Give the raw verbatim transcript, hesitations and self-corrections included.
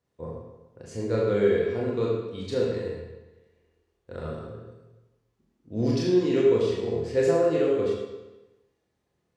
어 생각을 하는 것 이전에 어 우주는 이럴 것이고 세상은 이럴 것이고